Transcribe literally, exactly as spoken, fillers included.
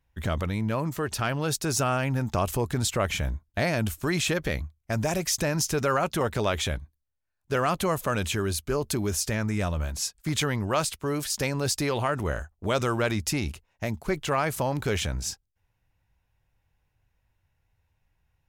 company known for timeless design and thoughtful construction, and free shipping, and that extends to their outdoor collection. Their outdoor furniture is built to withstand the elements, featuring rust-proof stainless steel hardware, weather-ready teak, and quick-dry foam cushions.